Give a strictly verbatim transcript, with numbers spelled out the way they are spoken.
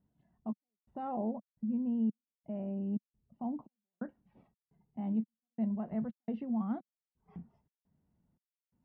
Okay, so you need a foam board, and you can put in whatever size you want.